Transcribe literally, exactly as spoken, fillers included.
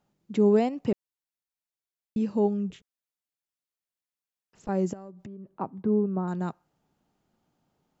Joanne Peh, Lee Hong Jie, Faisal Bin Abdul Manap.